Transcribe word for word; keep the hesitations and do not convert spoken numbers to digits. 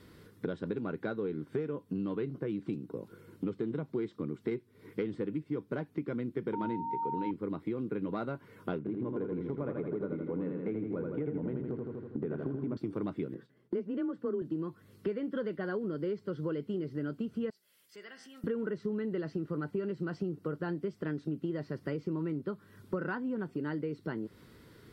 tras haber marcado el cero noventa y cinco. Nos tendrá pues con usted en servicio prácticamente permanente, con una información renovada al ritmo preciso para que pueda disponer en cualquier momento de las últimas informaciones. Les diremos por último que dentro de cada uno de estos boletines de noticias se dará siempre un resumen de las informaciones más importantes transmitidas hasta ese momento por Radio Nacional de España.